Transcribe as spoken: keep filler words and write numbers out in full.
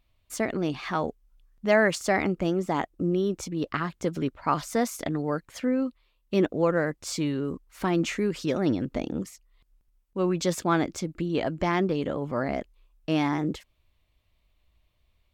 certainly help. There are certain things that need to be actively processed and worked through in order to find true healing in things, where we just want it to be a Band-Aid over it and